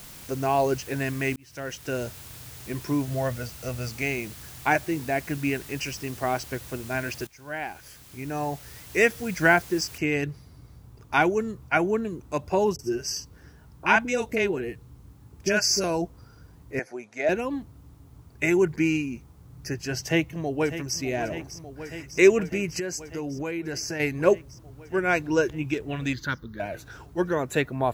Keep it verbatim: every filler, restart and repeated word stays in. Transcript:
the knowledge and then maybe starts to improve more of his, of his game. I think that could be an interesting prospect for the Niners to draft. You know, if we draft this kid, I wouldn't I wouldn't oppose this. I'd be okay with it. Just so if we get him, it would be to just take him away take from Seattle. Away, away, take it would be just the way to say, nope, we're not letting you get one of these type of guys. We're going to take him off